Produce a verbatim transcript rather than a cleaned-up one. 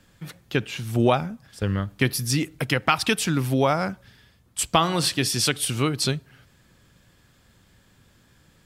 que tu vois, absolument. Que tu dis que parce que tu le vois, tu penses que c'est ça que tu veux, tu sais.